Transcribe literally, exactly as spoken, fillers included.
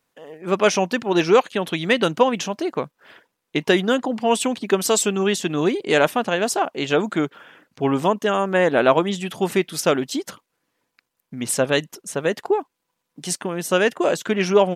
va pas chanter pour des joueurs qui, entre guillemets, donnent pas envie de chanter, quoi. Et t'as une incompréhension qui, comme ça, se nourrit, se nourrit, et à la fin, t'arrives à ça. Et j'avoue que pour le vingt et un mai, là, la remise du trophée, tout ça, le titre, mais ça va être, ça va être quoi ? Qu'est-ce qu'on, ça va être quoi ? Est-ce que les joueurs vont